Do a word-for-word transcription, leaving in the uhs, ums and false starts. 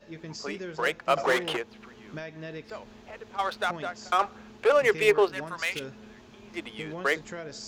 You can Complete see there's brake like upgrade kits for you. Magnetic. So head to power stop dot com. Fill in your vehicle's information. To, easy to use. Brake. To try to